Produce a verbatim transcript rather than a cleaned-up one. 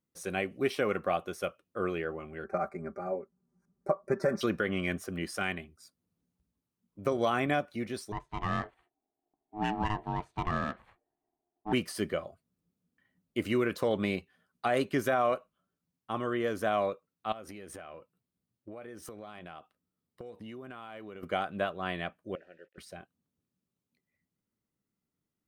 and I wish I would have brought this up earlier when we were talking about p- potentially bringing in some new signings. The lineup you just weeks ago, if you would have told me Ike is out, Amaria's out, Ozzy is out, what is the lineup? Both you and I would have gotten that lineup one hundred percent.